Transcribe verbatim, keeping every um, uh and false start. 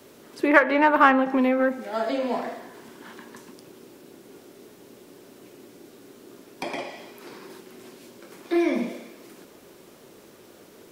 Sweetheart, do you know the Heimlich maneuver? Not anymore.